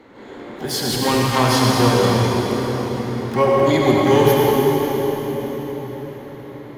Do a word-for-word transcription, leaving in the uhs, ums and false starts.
This is one possibility, but we would both